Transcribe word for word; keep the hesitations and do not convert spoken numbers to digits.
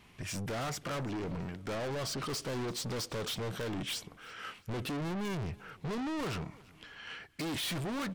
То есть, да, с проблемами, да, у нас их остается достаточное количество. Но, тем не менее, мы можем. И сегодня